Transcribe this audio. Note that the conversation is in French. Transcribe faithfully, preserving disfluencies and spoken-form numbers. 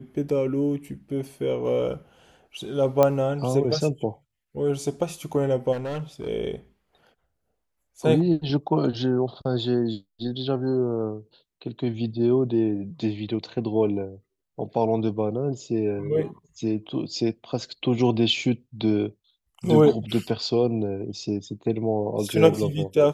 pédalo, tu peux faire euh, je- la banane. Je Ah sais ouais, pas si tu... sympa. Ouais, je sais pas si tu connais la banane. C'est c'est Oui, je, co- j'ai, enfin, j'ai, j'ai déjà vu euh, quelques vidéos, des, des vidéos très drôles. euh, En parlant de bananes, c'est euh, ouais. c'est tout- c'est presque toujours des chutes de, de Ouais. groupes de personnes. euh, et C'est c'est tellement C'est une agréable à voir. activité à